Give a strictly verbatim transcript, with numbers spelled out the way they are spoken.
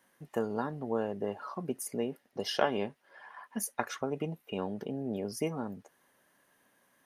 The land where the hobbits live, the Shire, has actually been filmed in New Zealand.